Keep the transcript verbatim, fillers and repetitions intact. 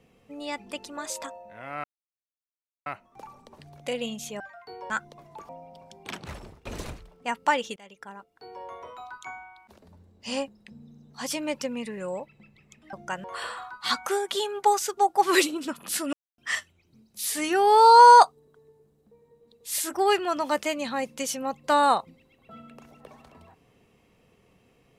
にやってきました。どれにしよう。あ、やっぱり左から。え、初めて見るよ。そっかな。白銀ボスボコブリンの角強ー。すごいものが手に入ってしまった。